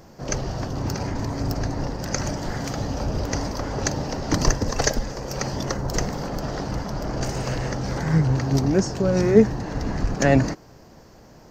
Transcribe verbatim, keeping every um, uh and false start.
This way, and